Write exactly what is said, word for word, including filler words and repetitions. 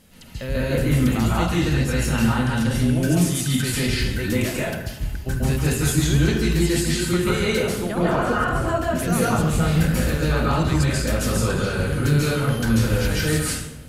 Äh, Im Ratsinteresse haben das Immunsystem festlegen. Und das, das ist nötig, wie das ist für die Ehe. Ja, klar. Der Waldungsexperte, also der Gründer und der Chef